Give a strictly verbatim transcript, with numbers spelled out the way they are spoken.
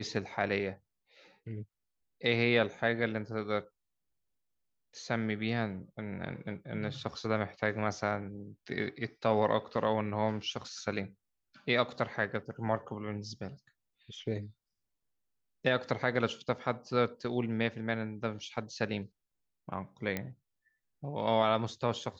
الحالية، مم. ايه هي الحاجة اللي انت تقدر تسمي بيها ان ان ان إن الشخص ده محتاج مثلا ت- يتطور اكتر، او ان هو مش شخص سليم؟ ايه اكتر حاجة remarkable بالنسبة لك؟ مش فاهم. ايه اكتر حاجة لو شفتها في حد تقدر تقول مية في المية ان ده مش حد سليم عقليا يعني، او أو على مستوى الشخص؟